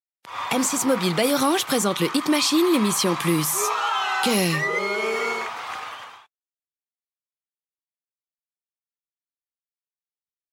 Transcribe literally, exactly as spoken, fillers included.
M six Mobile by Orange présente le Hit Machine, l'émission plus que...